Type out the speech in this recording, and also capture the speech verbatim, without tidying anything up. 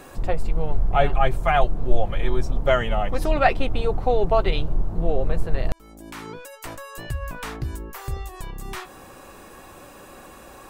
Toasty warm. Yeah. I, I felt warm. It was very nice. Well, it's all about keeping your core body warm, isn't it?